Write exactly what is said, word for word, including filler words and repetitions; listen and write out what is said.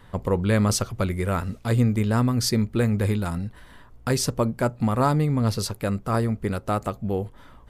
Ang problema sa kapaligiran ay hindi lamang simpleng dahilan ay sapagkat maraming mga sasakyan tayong pinatatakbo